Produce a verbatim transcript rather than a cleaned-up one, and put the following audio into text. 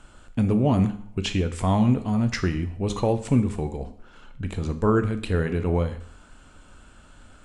and the one which he had found on a tree was called Fundevogel, because a bird had carried it away.